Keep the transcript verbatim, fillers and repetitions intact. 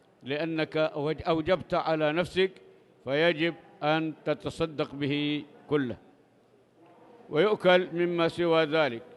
لأنك أوجبت على نفسك فيجب أن تتصدق به كله، ويؤكل مما سوى ذلك.